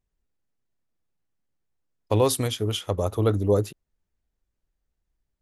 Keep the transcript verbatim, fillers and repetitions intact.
خلاص ماشي يا باشا، هبعتهولك دلوقتي.